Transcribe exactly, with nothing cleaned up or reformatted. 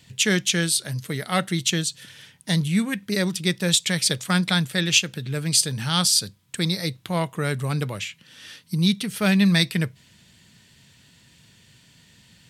churches and for your outreaches. And you would be able to get those tracts at Frontline Fellowship at Livingston House at twenty-eight Park Road, Rondebosch. You need to phone and make an